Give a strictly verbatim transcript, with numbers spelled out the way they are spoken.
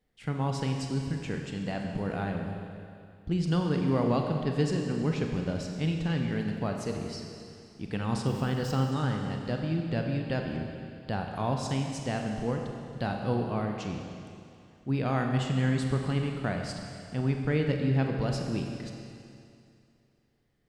It's from All Saints Lutheran Church in Davenport, Iowa. Please know that you are welcome to visit and worship with us anytime you're in the Quad Cities. You can also find us online at w w w dot all saints davenport dot org. We are missionaries proclaiming Christ, and we pray that you have a blessed week.